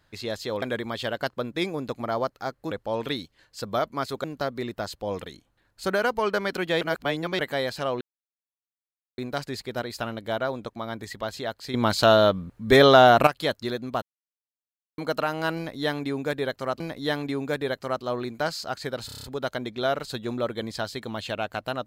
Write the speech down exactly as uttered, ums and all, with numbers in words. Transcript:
Apresiasi oleh dari masyarakat penting untuk merawat akun Polri, sebab masukan stabilitas Polri. Saudara, Polda Metro Jaya mainnya rekayasa lalu lintas di sekitar Istana Negara untuk mengantisipasi aksi massa bela rakyat jilid empat. Keterangan yang diunggah Direktorat yang diunggah Direktorat Lalu Lintas, aksi tersebut akan digelar sejumlah organisasi kemasyarakatan